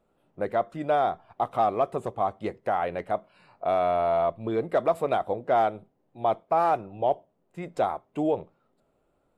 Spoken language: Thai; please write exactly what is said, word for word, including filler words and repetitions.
นะครับที่หน้าอาคารรัฐสภาเกียรติกายนะครับเอ่อเหมือนกับลักษณะของการมาต้านม็อบที่จาบจ้วง